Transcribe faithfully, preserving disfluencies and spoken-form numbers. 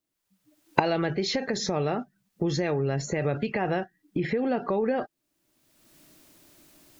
A la mateixa cassola poseu la ceba picada i feu-la coure